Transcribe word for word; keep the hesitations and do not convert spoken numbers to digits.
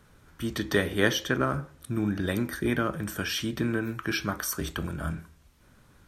Bietet der Hersteller nun Lenkräder in verschiedenen Geschmacksrichtungen an.